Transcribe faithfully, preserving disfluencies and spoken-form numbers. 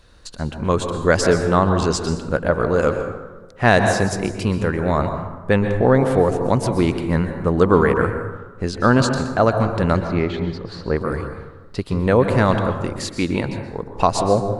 and most aggressive non-resistant that ever lived, had, since eighteen thirty-one, been pouring forth once a week in The Liberator his earnest and eloquent denunciations of slavery, taking no account of the expedient or the possible